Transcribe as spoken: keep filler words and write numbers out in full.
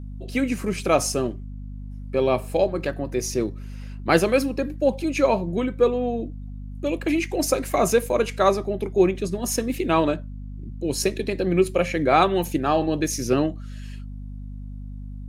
um pouquinho de frustração pela forma que aconteceu, mas ao mesmo tempo um pouquinho de orgulho pelo, pelo que a gente consegue fazer fora de casa contra o Corinthians numa semifinal, né? Pô, cento e oitenta minutos para chegar numa final, numa decisão.